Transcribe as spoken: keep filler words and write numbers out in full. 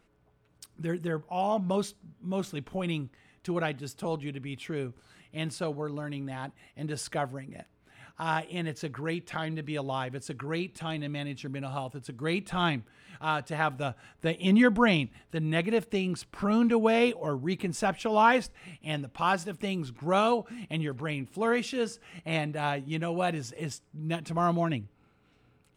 they're they're all most mostly pointing to what I just told you to be true. And so we're learning that and discovering it. Uh, and it's a great time to be alive. It's a great time to manage your mental health. It's a great time uh, to have the, the in your brain, the negative things pruned away or reconceptualized, and the positive things grow, and your brain flourishes. And uh, you know what is is tomorrow morning?